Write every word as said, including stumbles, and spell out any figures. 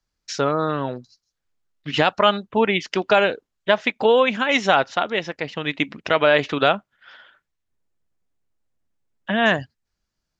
São. Já pra, por isso que o cara já ficou enraizado, sabe? Essa questão de tipo trabalhar e estudar. É.